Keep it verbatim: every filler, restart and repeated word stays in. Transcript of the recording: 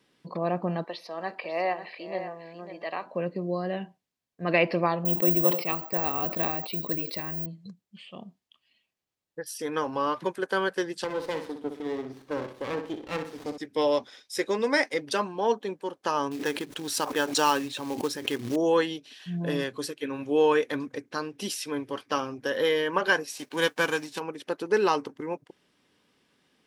Ancora con una persona che alla fine non non gli darà quello che vuole. Magari trovarmi poi divorziata tra cinque dieci anni, non so. Eh sì, no, ma completamente diciamo senso il tuo fine discorso, anzi anzi fa tipo secondo me è già molto importante che tu sappia già, diciamo, cos'è che vuoi, Mh. ehm, cos'è che non vuoi, è m è tantissimo importante e magari sì, pure per, diciamo, rispetto dell'altro prima o po